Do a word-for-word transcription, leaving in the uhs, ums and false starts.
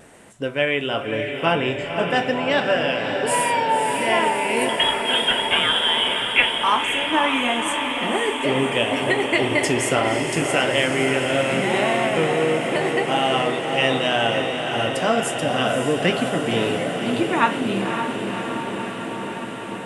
The very lovely, funny Bethany Evans. Yay! Awesome. How are you guys? Good. Doing good. In Tucson, Tucson area. Yeah. Um, and uh, uh, tell us. Uh, well, thank you for being here. Thank you for having me.